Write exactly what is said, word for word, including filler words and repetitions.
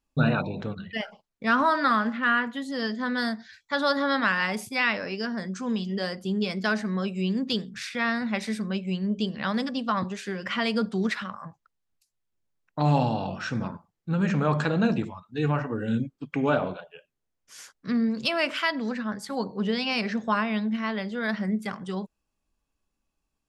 东南亚对东南对，亚。然后呢，他就是他们，他说他们马来西亚有一个很著名的景点叫什么云顶山还是什么云顶，然后那个地方就是开了一个赌场。哦，是吗？那为什么要开到那个地方呢？那地方是不是人不多呀？我感觉。嗯，因为开赌场，其实我我觉得应该也是华人开的，就是很讲究